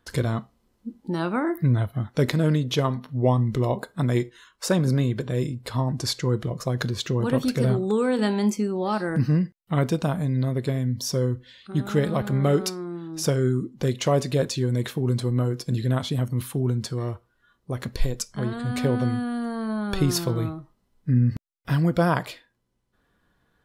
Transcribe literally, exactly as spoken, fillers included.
to get out. Never? Never. They can only jump one block, and they, same as me, but they can't destroy blocks. I could destroy what blocks to get out. What if you could lure them into the water? Mm-hmm. I did that in another game. So you create like a moat, so they try to get to you and they fall into a moat, and you can actually have them fall into a like a pit where you can kill them peacefully. Mm. And we're back.